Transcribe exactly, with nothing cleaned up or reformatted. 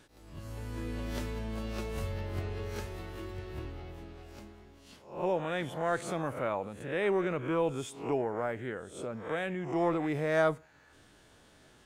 Hello, my name is Mark Sommerfeld, and today we're going to build this door right here. It's a brand new door that we have.